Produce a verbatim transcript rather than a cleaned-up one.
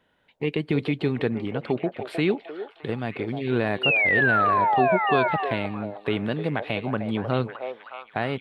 cái cái chương chương chương trình gì nó thu hút một xíu, để mà kiểu như là có thể là thu hút ờ, khách hàng tìm đến cái mặt hàng của mình nhiều hơn. Đấy